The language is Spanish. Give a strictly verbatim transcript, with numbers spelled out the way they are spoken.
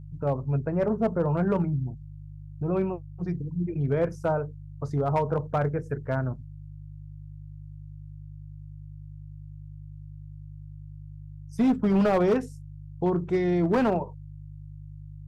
claro, montaña rusa, pero no es lo mismo. No es lo mismo si tú vas a Universal o si vas a otros parques cercanos. Sí, fui una vez, porque, bueno,